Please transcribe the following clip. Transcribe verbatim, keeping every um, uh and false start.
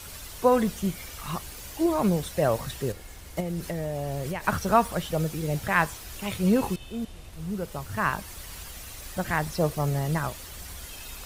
politiek koehandelspel gespeeld. En uh, ja, achteraf, als je dan met iedereen praat, krijg je een heel goed inzicht in hoe dat dan gaat. Dan gaat het zo van, uh, nou,